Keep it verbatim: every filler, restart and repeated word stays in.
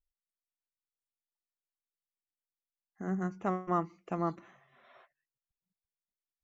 Hı hı, tamam tamam.